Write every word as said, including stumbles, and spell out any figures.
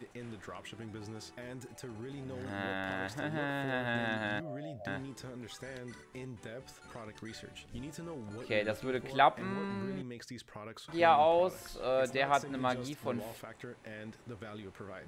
in the dropshipping business, and to really know what products to look for, then you really do need to understand in-depth product research. You need to know what okay, das würde klappen. Really makes these products Hier aus, äh, der hat eine Magie von